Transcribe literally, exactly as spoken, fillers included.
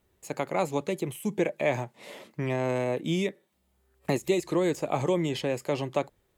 как раз вот этим суперэго. И здесь кроется огромнейшая, скажем так,